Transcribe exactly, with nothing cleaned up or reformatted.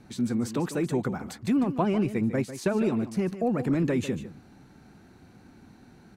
in the stocks they talk about. Do not buy anything based solely on a tip or recommendation.